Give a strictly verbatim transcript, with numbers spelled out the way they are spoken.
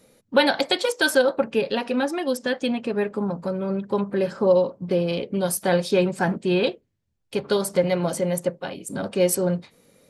Bueno, está chistoso porque la que más me gusta tiene que ver como con un complejo de nostalgia infantil que todos tenemos en este país, ¿no? Que es un